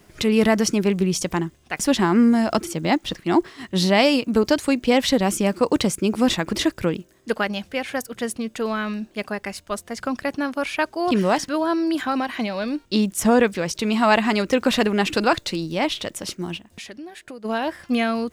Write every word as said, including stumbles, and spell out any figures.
Czyli radośnie wielbiliście Pana. Tak, słyszałam od Ciebie przed chwilą, że był to Twój pierwszy raz jako uczestnik w Orszaku Trzech Króli. Dokładnie. Pierwszy raz uczestniczyłam jako jakaś postać konkretna w Orszaku. Kim byłaś? Byłam Michałem Archaniołem. I co robiłaś? Czy Michał Archanioł tylko szedł na szczudłach, czy jeszcze coś może? Szedł na szczudłach, miał